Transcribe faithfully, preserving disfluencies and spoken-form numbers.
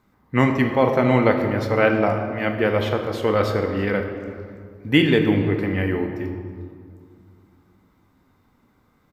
Non ti importa nulla che mia sorella mi abbia lasciata sola a servire? Dille dunque che mi aiuti.